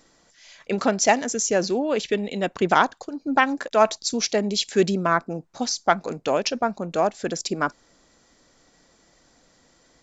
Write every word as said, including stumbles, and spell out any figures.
Im Konzern ist es ja so, ich bin in der Privatkundenbank dort zuständig für die Marken Postbank und Deutsche Bank und dort für das Thema